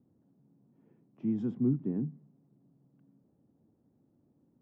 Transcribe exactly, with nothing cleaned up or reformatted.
Jesus moved in.